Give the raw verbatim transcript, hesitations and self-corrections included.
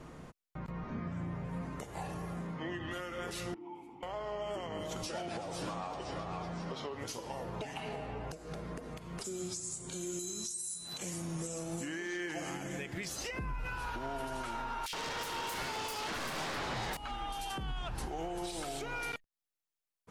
De Cristiano!